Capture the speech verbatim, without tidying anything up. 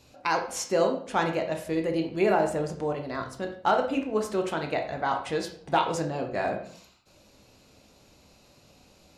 out still trying to get their food. They didn't realize there was a boarding announcement. Other people were still trying to get their vouchers. That was a no-go.